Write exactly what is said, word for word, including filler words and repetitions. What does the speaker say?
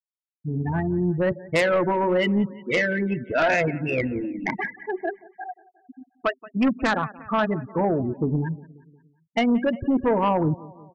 I'm the terrible and scary guardian. But you've got a heart of gold, Luna. And good people always